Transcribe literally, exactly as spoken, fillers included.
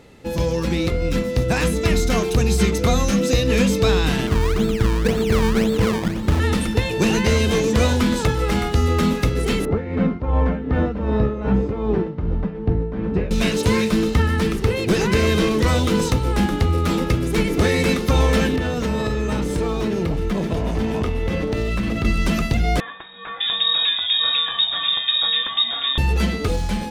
For a beating, I smashed all twenty-six bones in her spine. When the devil roams, waiting for another lost soul. Dead Man Street, where the devil roams, waiting for another lost soul.